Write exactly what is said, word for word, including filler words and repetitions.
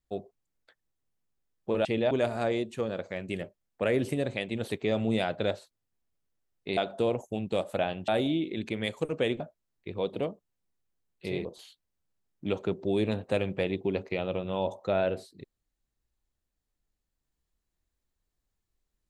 por ahí las ha hecho en Argentina. Por ahí el cine argentino se queda muy atrás. El actor junto a Franch. Ahí el que mejor película, que es otro, eh, sí. los que pudieron estar en películas que ganaron Oscars.